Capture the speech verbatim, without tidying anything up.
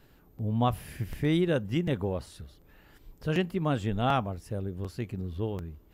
uma feira de negócios. Se a gente imaginar, Marcelo, e você que nos ouve,